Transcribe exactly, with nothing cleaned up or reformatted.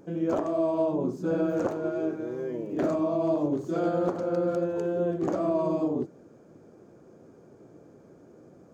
Ya Hussein, Ya Hussein, Ya Hussein.